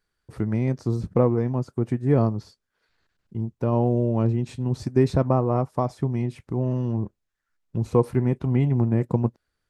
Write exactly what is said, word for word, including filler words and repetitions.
sofrimentos, os problemas cotidianos. Então, a gente não se deixa abalar facilmente por um, um sofrimento mínimo, né? Como